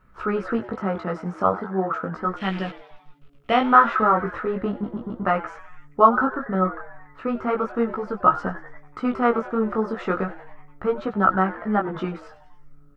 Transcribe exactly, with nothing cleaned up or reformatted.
three sweet potatoes in salted water until tender. Then mash well with three beaten eggs, one cup of milk, three tablespoonfuls of butter, two tablespoonfuls of sugar, a pinch of nutmeg and lemon juice.